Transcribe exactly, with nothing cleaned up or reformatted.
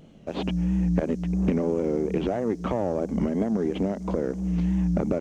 And it, you know, uh, as I recall, I, my memory is not clear, uh, but